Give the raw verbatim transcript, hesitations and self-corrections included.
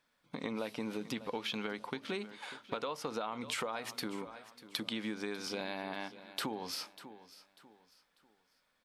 in like in the deep ocean very quickly, but also the army tries to to give you these uh, tools.